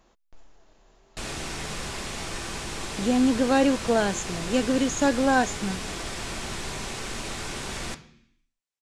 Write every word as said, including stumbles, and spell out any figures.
Я не говорю классно, я говорю согласна.